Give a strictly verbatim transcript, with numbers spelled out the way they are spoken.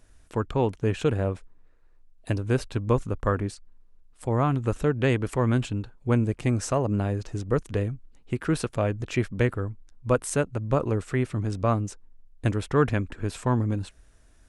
foretold they should have, and this to both the parties. For on the third day before mentioned, when the king solemnized his birthday, he crucified the chief baker, but set the butler free from his bonds, and restored him to his former ministry.